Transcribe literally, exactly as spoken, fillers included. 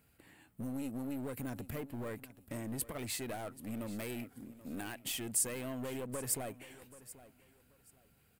when we when we working out the paperwork, and this probably shit out, you know, may not should say on radio, but it's like